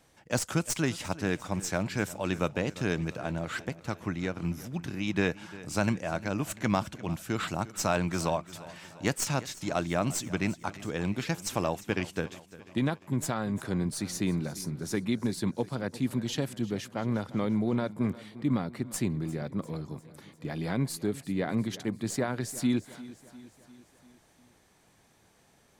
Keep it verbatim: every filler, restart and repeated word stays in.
Erst kürzlich hatte Konzernchef Oliver Bäte mit einer spektakulären Wutrede seinem Ärger Luft gemacht und für Schlagzeilen gesorgt. Jetzt hat die Allianz über den aktuellen Geschäftsverlauf berichtet. Die nackten Zahlen können es sich sehen lassen. Das Ergebnis im operativen Geschäft übersprang nach neun Monaten die Marke zehn Milliarden Euro. Die Allianz dürfte ihr angestrebtes Jahresziel